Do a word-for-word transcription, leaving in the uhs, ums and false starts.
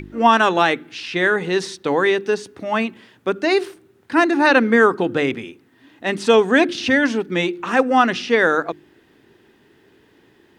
want to like share his story at this point, but they've kind of had a miracle baby. And so Rick shares with me, I want to share.